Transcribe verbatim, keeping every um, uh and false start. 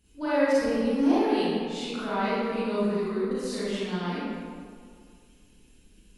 "Where's baby Larry?" she cried, looking over the group with searching eye.